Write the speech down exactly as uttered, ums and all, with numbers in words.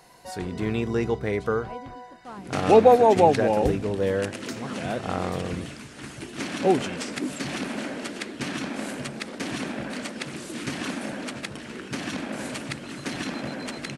So you do need legal paper. Um, whoa, whoa, whoa, whoa, whoa. Legal there. Um, oh, jeez.